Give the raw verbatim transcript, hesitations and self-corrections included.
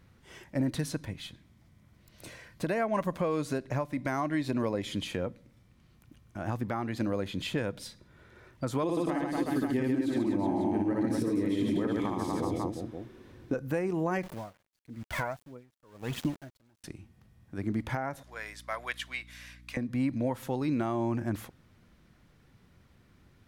and anticipation. Today I want to propose that healthy boundaries in relationship, uh, healthy boundaries in relationships, as well as practicing forgiveness when wrong and reconciliation where possible, that they likewise can be pathways for relational intimacy. They can be pathways by which we can be more fully known and f-